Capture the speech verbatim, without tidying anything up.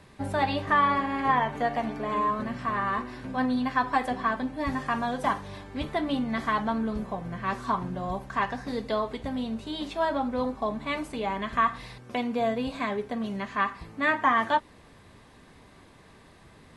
สวัสดีค่ะเจอกันอีกแล้วนะคะวันนี้นะคะพลอยจะพาเพื่อนๆนะคะมารู้จักวิตามินนะคะบำรุงผมนะคะของโดฟค่ะก็คือโดฟวิตามินที่ช่วยบำรุงผมแห้งเสียนะคะเป็นเดลี่แฮร์วิตามินนะคะหน้าตาก็